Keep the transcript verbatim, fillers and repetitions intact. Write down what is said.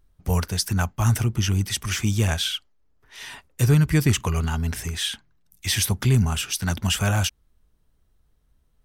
πόρτα στην απάνθρωπη ζωή της προσφυγιάς. Εδώ είναι πιο δύσκολο να αμυνθείς. Είσαι στο κλίμα σου, στην ατμοσφαιρά σου.